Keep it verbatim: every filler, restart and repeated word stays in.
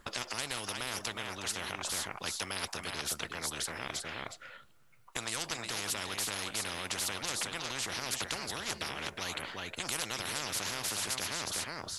I know the math, they're going to lose their house. Like, the math of it is they're going to lose their house. In the olden days, I would say, you know, just say, look, you're going to lose your house, but don't worry about it. Like, like, you can get another house. A house is just a house.